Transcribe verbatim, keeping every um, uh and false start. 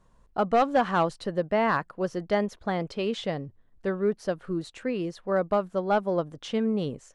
Above the house to the back was a dense plantation, the roots of whose trees were above the level of the chimneys.